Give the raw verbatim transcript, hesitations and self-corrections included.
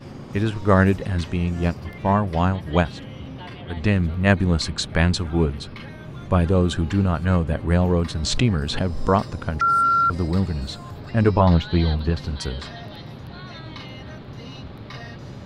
It is regarded as being yet the far Wild West, a dim, nebulous expanse of woods, by those who do not know that railroads and steamers have brought the country of the wilderness and abolished the old distances.